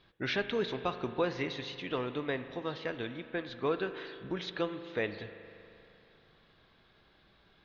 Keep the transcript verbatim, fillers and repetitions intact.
Le château et son parc boisé se situent dans le domaine provincial de Lippensgoed-Bulskampveld.